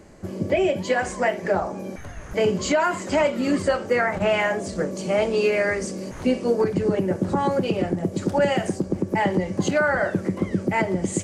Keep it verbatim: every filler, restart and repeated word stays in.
They had just let go. They just had use of their hands for ten years. People were doing the pony and the twist and the jerk and the